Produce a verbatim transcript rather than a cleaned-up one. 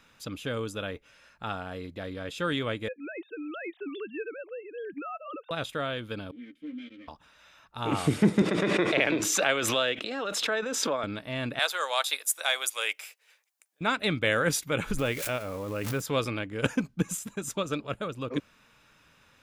some shows that I, uh, I, I assure you I get nice and nice and legitimately. They're not on a flash drive and a... um, and I was like, yeah, let's try this one. And as we were watching it, I was like, not embarrassed, but I was like, uh-oh, like this wasn't a good, this this wasn't what I was looking for.